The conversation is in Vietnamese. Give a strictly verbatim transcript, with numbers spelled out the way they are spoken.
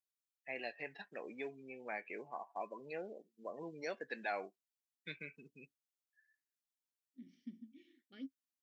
Hay là thêm thắt nội dung nhưng mà, kiểu, họ họ vẫn nhớ vẫn luôn nhớ về tình đầu.